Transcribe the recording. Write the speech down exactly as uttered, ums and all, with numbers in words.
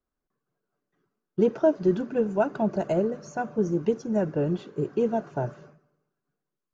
L'épreuve de double voit quant à elle s'imposer Bettina Bunge et Eva Pfaff.